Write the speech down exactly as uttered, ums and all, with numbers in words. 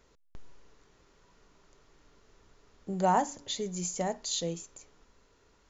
газ шестьдесят шесть